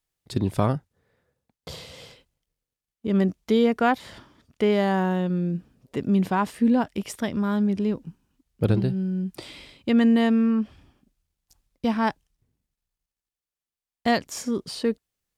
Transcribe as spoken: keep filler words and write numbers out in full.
til din far? Jamen, det er godt. Det er, øhm, det, min far fylder ekstremt meget i mit liv. Hvordan det? Mm, jamen, øhm, jeg har altid søgt